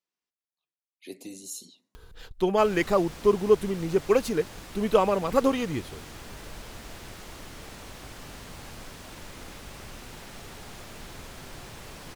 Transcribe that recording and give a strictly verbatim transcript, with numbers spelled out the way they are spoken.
J'étais ici. তোমার লেখা উত্তরগুলো তুমি নিজে পড়েছিলে, তুমি তো আমার মাথা ধরিয়ে দিয়েছো।